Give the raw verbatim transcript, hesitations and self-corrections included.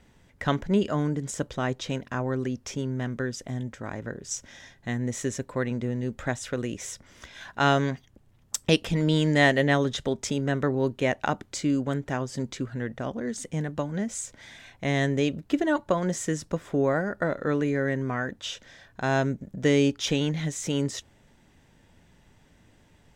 company-owned and supply chain hourly team members and drivers. And this is according to a new press release. Um, it can mean that an eligible team member will get up to one thousand two hundred dollars in a bonus. And they've given out bonuses before, or earlier in March. Um, the chain has seen